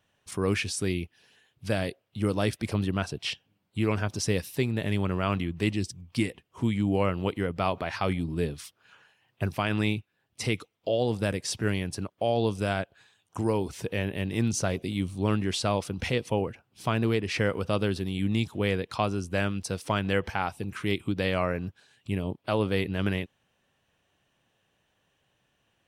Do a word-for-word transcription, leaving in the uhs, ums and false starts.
ferociously that your life becomes your message. You don't have to say a thing to anyone around you. They just get who you are and what you're about by how you live. And finally, take all of that experience and all of that growth and, and insight that you've learned yourself and pay it forward. Find a way to share it with others in a unique way that causes them to find their path and create who they are and, you know, elevate and emanate.